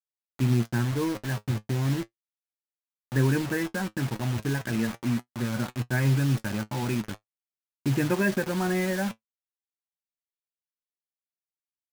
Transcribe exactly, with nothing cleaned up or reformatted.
optimizando las funciones de una empresa, se enfoca mucho en la calidad, y de verdad esta es de mis áreas favoritas. Y siento que de cierta manera